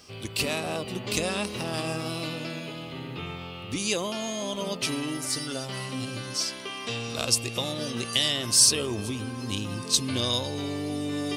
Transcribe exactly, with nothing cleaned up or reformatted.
Look out, look out, beyond all truths and lies lies the only answer we need to know.